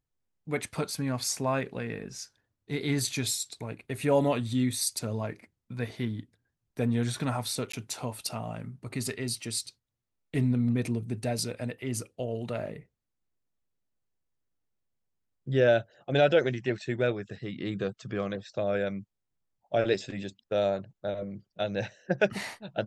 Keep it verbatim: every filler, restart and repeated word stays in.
which puts me off slightly is it is just like if you're not used to like the heat, then you're just gonna have such a tough time because it is just in the middle of the desert and it is all day. Yeah, I mean, I don't really deal too well with the heat either, to be honest. I um, I literally just burn. Um, and and